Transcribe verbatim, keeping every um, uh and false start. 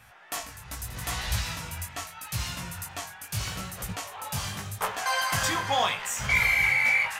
Two points.